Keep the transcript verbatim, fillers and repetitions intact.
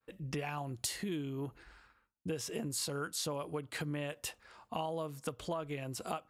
down to this insert, so it would commit all of the plugins up